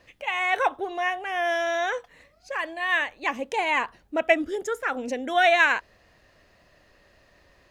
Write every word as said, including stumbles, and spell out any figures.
แกขอบคุณมากนะฉันน่ะอยากให้แกมาเป็นเพื่อนเจ้าสาวของฉันด้วยอ่ะ